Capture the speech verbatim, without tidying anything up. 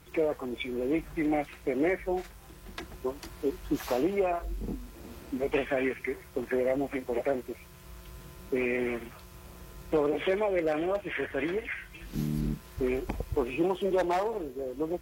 queda condición de víctimas, CEMEFO, ¿no? Fiscalía y otras áreas que consideramos importantes. Eh, sobre el tema de la nueva secretaría, eh, pues hicimos un llamado desde el lunes